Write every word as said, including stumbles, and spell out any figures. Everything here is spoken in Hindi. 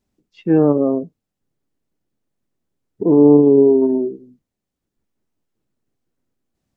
अच्छा। ओ।